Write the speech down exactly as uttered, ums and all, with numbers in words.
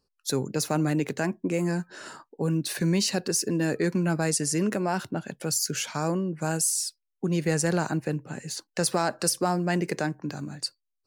So, das waren meine Gedankengänge. Und für mich hat es in der irgendeiner Weise Sinn gemacht, nach etwas zu schauen, was universeller anwendbar ist. Das war, das waren meine Gedanken damals.